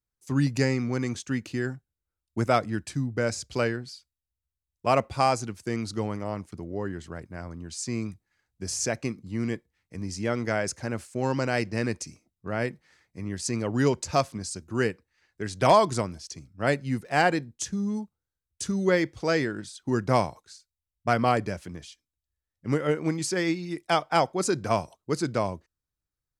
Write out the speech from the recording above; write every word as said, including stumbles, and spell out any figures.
three-game winning streak here without your two best players. A lot of positive things going on for the Warriors right now, and you're seeing the second unit and these young guys kind of form an identity, right? And you're seeing a real toughness, a grit. There's dogs on this team, right? You've added two two-way players who are dogs, by my definition. And when you say, Alk, what's a dog? What's a dog?